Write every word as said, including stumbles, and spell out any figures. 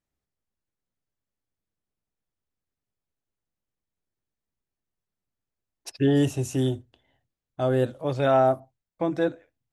Sí, sí, sí. A ver, o sea, ponte.